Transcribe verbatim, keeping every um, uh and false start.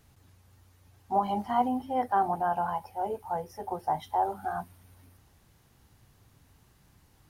مهمتر این که غم و ناراحتی‌های پاییز گذشته رو هم